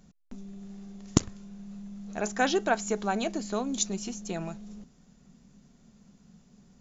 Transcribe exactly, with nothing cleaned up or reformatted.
расскажи про все планеты солнечной системы